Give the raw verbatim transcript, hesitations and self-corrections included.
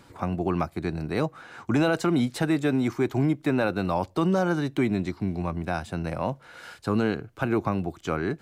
광복을 맞게 됐는데요. 우리나라처럼 이 차 대전 이후에 독립된 나라들은 어떤 나라들이 또 있는지 궁금합니다 하셨네요. 자, 오늘 팔일오 광복절